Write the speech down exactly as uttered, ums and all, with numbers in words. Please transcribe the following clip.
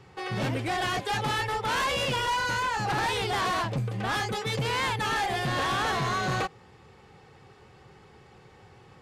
धनगराच्या बाणूबाईला बाईला नांद मी देणार.